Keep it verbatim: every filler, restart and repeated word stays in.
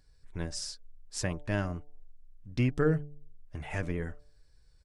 sank down, deeper and heavier.